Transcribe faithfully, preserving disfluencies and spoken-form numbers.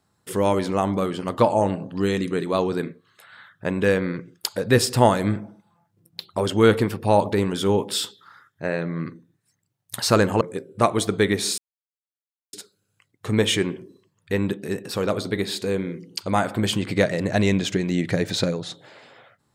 Ferraris and Lambos, and I got on really, really well with him. And um, at this time, I was working for Parkdean Resorts, um, selling holidays. That was the biggest commission in. Sorry, that was the biggest um, amount of commission you could get in any industry in the U K for sales.